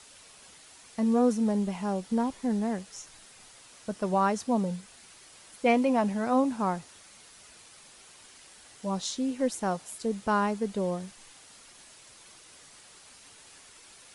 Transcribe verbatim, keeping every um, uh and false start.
And Rosamond beheld not her nurse, but the wise woman, standing on her own hearth, while she herself stood by the door.